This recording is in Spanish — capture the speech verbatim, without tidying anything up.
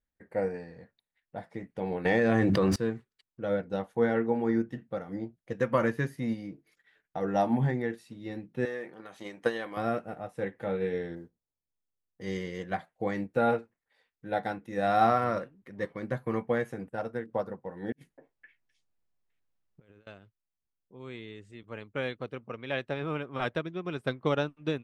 acerca de las criptomonedas, entonces la verdad fue algo muy útil para mí. ¿Qué te parece si hablamos en el siguiente, en la siguiente llamada a- acerca de eh, las cuentas, la cantidad de cuentas que uno puede sentar del cuatro por mil? ¿Verdad? Uy, sí, por ejemplo, el cuatro por mil, ahorita mismo, me- ahorita mismo me lo están cobrando en